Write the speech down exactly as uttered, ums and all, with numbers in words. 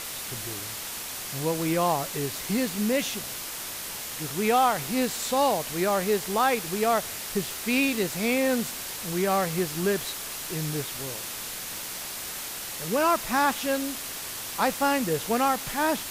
to do. And what we are is his mission. Because we are his salt. We are his light. We are his feet, his hands, and we are his lips in this world. And when our passion, I find this, when our passion